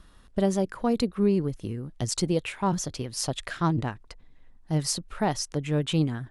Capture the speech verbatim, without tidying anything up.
But as I quite agree with you as to the atrocity of such conduct, I have suppressed the Georgina